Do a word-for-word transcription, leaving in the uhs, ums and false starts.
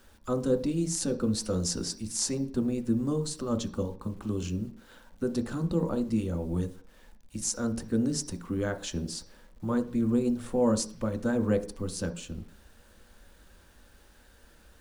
Under these circumstances, it seemed to me the most logical conclusion that the counter idea with its antagonistic reactions might be reinforced by direct perception.